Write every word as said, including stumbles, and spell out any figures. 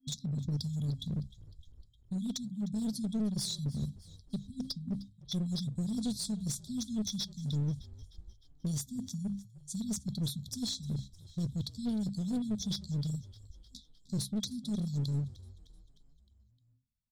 literatury. Logika był bardzo dumny z siebie i poczuł, że może poradzić sobie z każdą przeszkodą. Niestety, zaraz po tym sukcesie napotkał na kolejną przeszkodę – kosmiczne tornado.